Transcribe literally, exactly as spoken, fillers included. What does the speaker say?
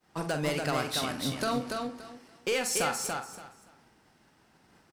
da América Latina. Então, essa